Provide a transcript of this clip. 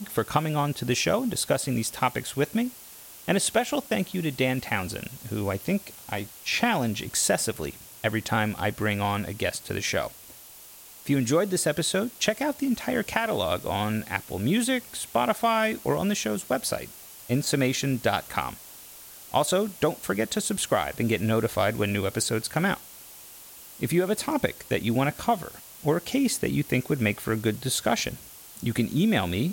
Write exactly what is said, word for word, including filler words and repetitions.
for coming on to the show and discussing these topics with me. And a special thank you to Dan Townsend, who I think I challenge excessively every time I bring on a guest to the show. If you enjoyed this episode, check out the entire catalog on Apple Music, Spotify, or on the show's website, in summation dot com. Also, don't forget to subscribe and get notified when new episodes come out. If you have a topic that you want to cover, or a case that you think would make for a good discussion, you can email me